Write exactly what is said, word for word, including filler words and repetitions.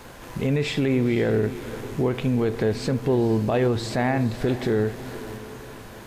Initially we are working with a simple biosand filter